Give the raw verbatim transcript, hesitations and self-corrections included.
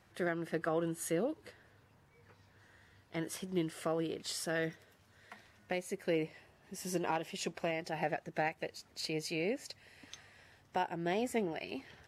around with her golden silk, and it's hidden in foliage. So basically this is an artificial plant I have at the back that she has used, but amazingly